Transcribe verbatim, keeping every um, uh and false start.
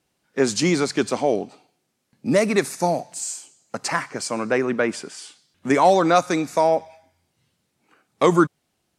as Jesus gets a hold. Negative thoughts attack us on a daily basis. The all or nothing thought, over